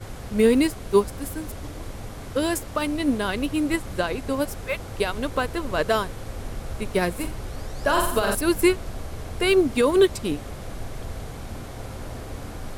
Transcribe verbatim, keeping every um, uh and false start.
میٲنس دوست سٕنز کور ٲس پننہ نانہِ ہٕنٛدس زایہ دۄہس پیٹھ گیونہٕ پتہٕ ودان تکیاز تس باسیوو ز تٔمۍ گیوٚو نہٕ ٹھیک۔